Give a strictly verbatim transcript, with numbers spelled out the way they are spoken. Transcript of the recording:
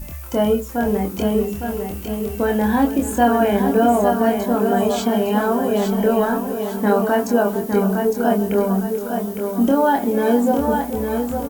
taifa na taifa. Wana haki sawa ya ndoa wakati wa maisha yao ya ndoa na wakati wa kutenguka ndoa. Ndoa inaweza